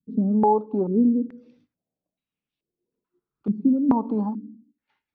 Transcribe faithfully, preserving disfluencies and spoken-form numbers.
चारों ओर की रिंग किसकी बनी होती है?